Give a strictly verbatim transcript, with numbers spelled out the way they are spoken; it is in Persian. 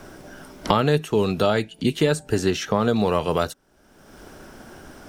آن توردایک یکی از پزشکان مراقبت